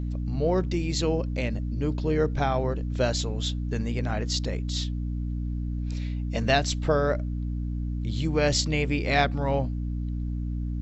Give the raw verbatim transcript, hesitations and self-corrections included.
more diesel and nuclear-powered vessels than the United States. And that's per U S Navy Admiral